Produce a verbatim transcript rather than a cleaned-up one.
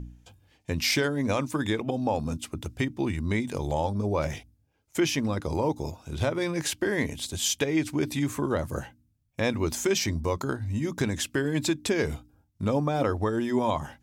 and sharing unforgettable moments with the people you meet along the way. Fishing like a local is having an experience that stays with you forever. And with Fishing Booker, you can experience it too, no matter where you are.